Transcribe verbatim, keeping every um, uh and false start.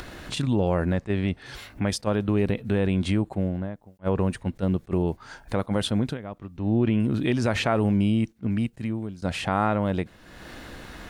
de lore, né? Teve uma história do, Eren, do Erendil com, né, com o Elrond contando pro... Aquela conversa foi muito legal pro Durin. Eles acharam o, Mi, o Mithril, eles acharam... É legal.